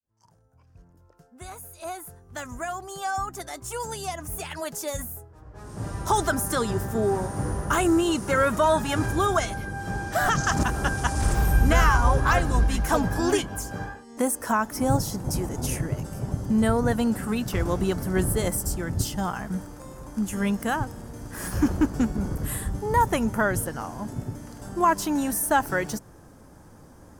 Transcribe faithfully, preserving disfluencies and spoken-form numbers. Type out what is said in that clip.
This is the Romeo to the Juliet of sandwiches. Hold them still, you fool. I need their Evolvium fluid. Now I will be complete. This cocktail should do the trick. No living creature will be able to resist your charm. Drink up. Nothing personal. Watching you suffer just